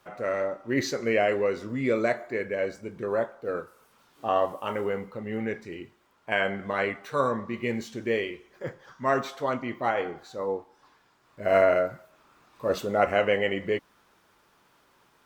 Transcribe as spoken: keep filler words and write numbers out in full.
Uh, recently, I was re-elected as the director of Anawim Community, and my term begins today, March twenty-fifth. So, uh, of course, we're not having any big